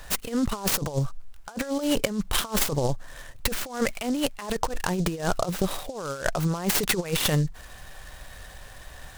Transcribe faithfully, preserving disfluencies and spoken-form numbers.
impossible, utterly impossible, to form any adequate idea of the horror of my situation.